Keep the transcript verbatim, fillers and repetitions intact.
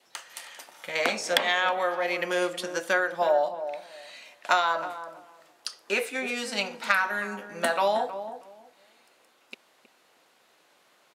Okay, so now we're ready to move to the third hole. Um, if you're using patterned metal,